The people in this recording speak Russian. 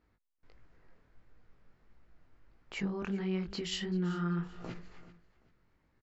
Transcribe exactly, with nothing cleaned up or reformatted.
черная тишина